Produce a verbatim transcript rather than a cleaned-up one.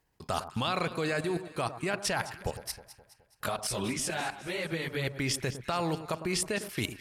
Marko ja Jukka ja Jackpot. Katso lisää double-u double-u double-u piste tallukka piste fi.